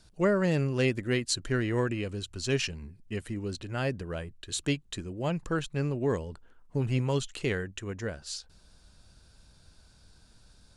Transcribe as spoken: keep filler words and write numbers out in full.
Wherein lay the great superiority of his position if he was denied the right to speak to the one person in the world whom he most cared to address?